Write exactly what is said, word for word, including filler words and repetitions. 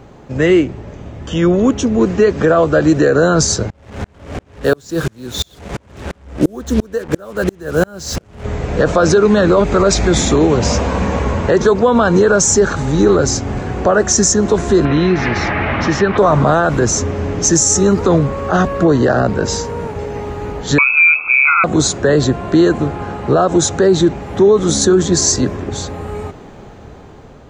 Ney, que o último degrau da liderança é o serviço. O último degrau da liderança é fazer o melhor pelas pessoas, é de alguma maneira servi-las para que se sintam felizes, se sintam amadas, se sintam apoiadas. Jesus lava os pés de Pedro, lava os pés de todos os seus discípulos.